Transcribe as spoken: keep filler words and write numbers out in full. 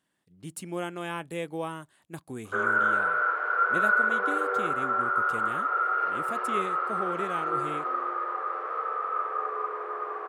nditimũrano ya ndegwa na kwĩhiũria. Mĩthako mĩingĩ ya kĩrĩu gũkũ Kenya nĩ ĩbatiĩ kũhũrĩra rũhĩ